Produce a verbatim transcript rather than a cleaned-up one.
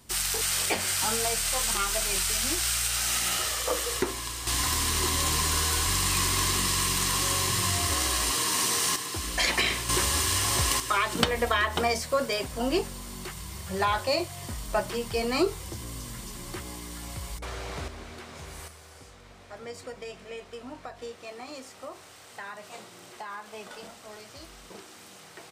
और मैं इसको ढाँक देती हूँ। पाँच मिनट बाद मैं इसको देखूंगी हिला के पकी के नहीं। अब मैं इसको देख लेती हूँ पकी के नहीं। इसको डाल के डाल देती हूँ थोड़ी सी।